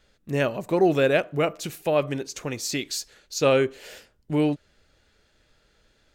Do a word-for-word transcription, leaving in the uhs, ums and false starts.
Now, I've got all that out. We're up to five minutes twenty-six. So we'll